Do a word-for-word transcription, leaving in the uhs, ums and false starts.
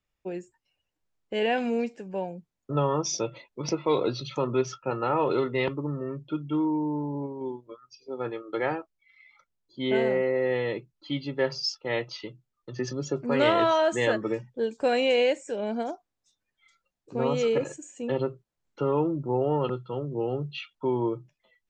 Pois. Ele é muito bom. Nossa, você falou, a gente falando desse canal, eu lembro muito do. eu Não sei se você vai lembrar, que Ah. é Kid versus Cat. Não sei se você conhece, Nossa, lembra? conheço, aham. Nossa, cara, Conheço, sim. era tão bom, era tão bom, tipo.